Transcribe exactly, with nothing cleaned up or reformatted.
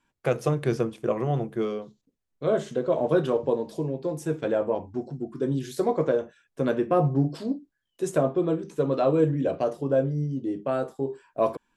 quatre cinq, ça me suffit largement. Donc, euh, Ouais, je suis d'accord. En fait, genre pendant trop longtemps, tu sais, il fallait avoir beaucoup, beaucoup d'amis. Justement, quand t'as- t'en avais pas beaucoup, tu sais, c'était un peu mal vu. T'étais en mode, ah ouais, lui, il a pas trop d'amis, il est pas trop. Alors